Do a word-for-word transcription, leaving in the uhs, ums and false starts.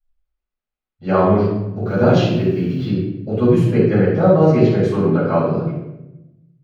Yağmur o kadar şiddetliydi ki otobüs beklemekten vazgeçmek zorunda kaldılar.